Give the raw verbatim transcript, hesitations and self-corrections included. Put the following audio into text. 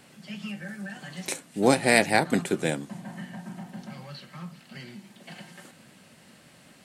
Taking it very well. I just... What had happened to them?